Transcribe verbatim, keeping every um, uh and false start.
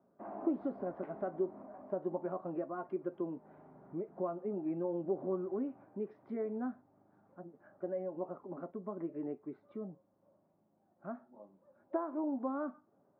Uy, sus, sado, sado papihaw kang giyapakip na itong kuhan, uy, ginoong buhol, uy, next year na. Kana yung makatubag, di kayo na question. Ha? Tarong ba?